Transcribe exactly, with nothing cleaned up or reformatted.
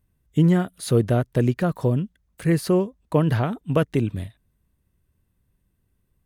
ᱤᱧᱟᱹᱜ ᱥᱚᱭᱫᱟ ᱛᱟᱹᱞᱤᱠᱟ ᱠᱷᱚᱱ ᱯᱷᱨᱮᱥᱷᱳ ᱠᱚᱱᱰᱦᱟ ᱵᱟᱹᱛᱤᱞ ᱢᱮ ᱾